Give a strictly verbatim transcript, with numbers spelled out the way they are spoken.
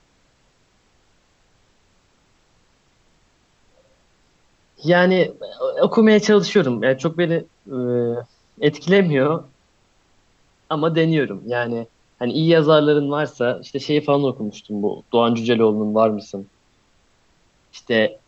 Yani e, okumaya çalışıyorum. Yani çok beni e, etkilemiyor ama deniyorum. Yani hani iyi yazarların varsa işte şeyi falan okumuştum bu Doğan Cüceloğlu'nun Var mısın? İşte